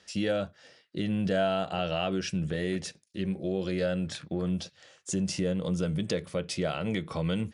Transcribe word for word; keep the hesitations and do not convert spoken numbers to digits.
hier in der arabischen Welt, im Orient und sind hier in unserem Winterquartier angekommen.